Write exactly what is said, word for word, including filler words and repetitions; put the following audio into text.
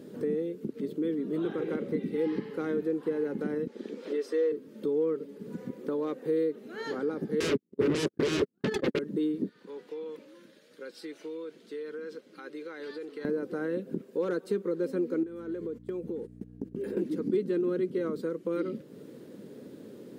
इसमें विभिन्न प्रकार के खेल का आयोजन किया जाता है, जैसे दौड़, तवा फेंक, भाला फेंक, कबड्डी, खो खो, रस्सी कूद, चेस आदि का आयोजन किया जाता है। और अच्छे प्रदर्शन करने वाले बच्चों को छब्बीस जनवरी के अवसर पर